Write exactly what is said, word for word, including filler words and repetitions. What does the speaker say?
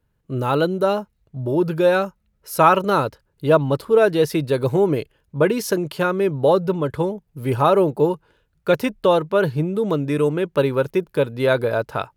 नालंदा, बोधगया, सारनाथ या मथुरा जैसी जगहों में बड़ी संख्या में बौद्ध मठों, विहारों को कथित तौर पर हिंदू मंदिरों में परिवर्तित कर दिया गया था।